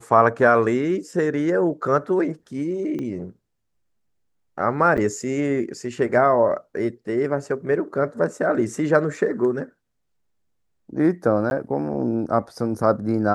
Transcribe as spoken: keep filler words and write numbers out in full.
fala que ali seria o canto em que a Maria, se, se chegar, ó, E T, vai ser o primeiro canto, vai ser ali. Se já não chegou, né? Então, né? Como a pessoa não sabe de nada.